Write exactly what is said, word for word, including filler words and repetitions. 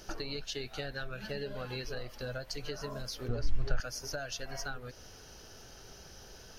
وقتی یک شرکت عملکرد مالی ضعیف دارد چه کسی مسئول است؟ متخصص ارشد سرمایه